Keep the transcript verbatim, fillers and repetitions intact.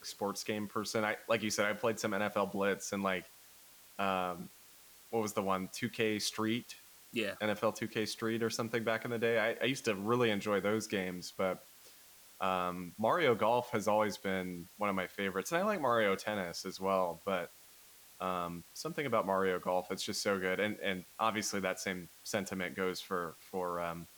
sports game person. I like you said, I played some N F L Blitz and like, um, what was the one? two K Street. Yeah. N F L two K Street or something back in the day. I, I used to really enjoy those games, but um, Mario Golf has always been one of my favorites. And I like Mario Tennis as well, but um, something about Mario Golf, it's just so good. And and obviously that same sentiment goes for, for um,